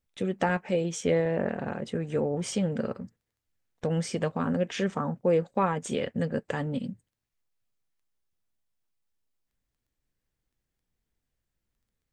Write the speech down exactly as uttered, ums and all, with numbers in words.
就是搭配一些呃就油性的东西的话，那个脂肪会化解那个单宁。